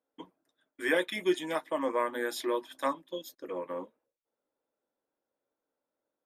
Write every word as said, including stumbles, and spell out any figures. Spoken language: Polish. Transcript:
W jakich godzinach planowany jest lot w tamtą stronę?